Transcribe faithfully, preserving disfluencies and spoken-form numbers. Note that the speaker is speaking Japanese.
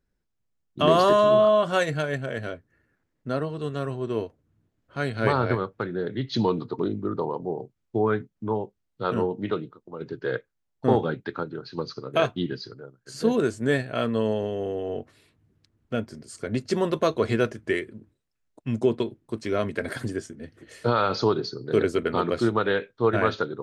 イメージ的には。ああー、はいはいはいはい。なるほどなるほど。はいはいまあでもはい。やっぱりね、リッチモンドとかウィンブルドンはもう公園の、あうん、の、緑に囲まれてて、うん。郊外って感じがしますからね。あ、いいですよね、あの辺ね。そうですね。あのーなんていうんですか、リッチモンドパークを隔てて、向こうとこっち側みたいな感じですね。ああ、そうですよね。それぞれのあの、場所。車で通りはい。ましたけど